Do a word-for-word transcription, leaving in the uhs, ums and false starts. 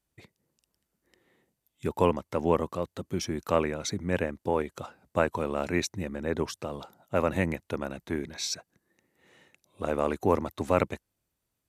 Jo kolmatta vuorokautta pysyi Kaljaasi meren poika paikoillaan Ristniemen edustalla aivan hengettömänä tyynessä. Laiva oli kuormattu varpe